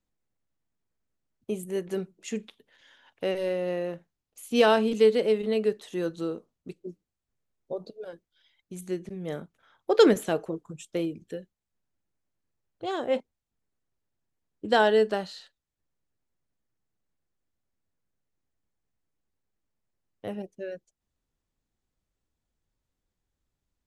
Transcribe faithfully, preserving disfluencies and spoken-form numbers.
İzledim. Şu eee, siyahileri evine götürüyordu bir kız. O değil mi? İzledim ya. O da mesela korkunç değildi. Ya eh, idare eder. Evet, evet.